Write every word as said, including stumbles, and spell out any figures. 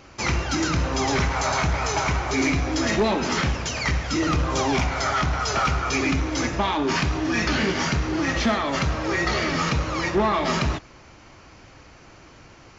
Wow. Pau. Ciao. Wow.